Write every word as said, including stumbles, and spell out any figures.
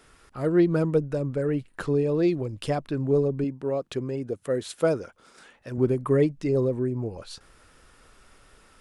I remembered them very clearly when Captain Willoughby brought to me the first feather, and with a great deal of remorse.